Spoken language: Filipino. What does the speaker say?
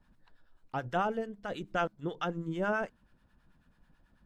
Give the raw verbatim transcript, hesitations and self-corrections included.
Adalen ta itag no anya